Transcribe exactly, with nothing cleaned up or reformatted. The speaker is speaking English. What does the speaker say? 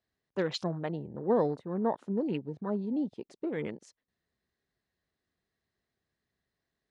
There are still many in the world who are not familiar with my unique experience.